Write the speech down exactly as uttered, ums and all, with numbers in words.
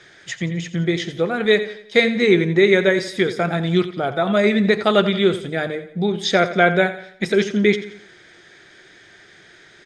üç bin üç bin beş yüz dolar ve kendi evinde ya da istiyorsan hani yurtlarda ama evinde kalabiliyorsun. Yani bu şartlarda mesela üç bin beş yüz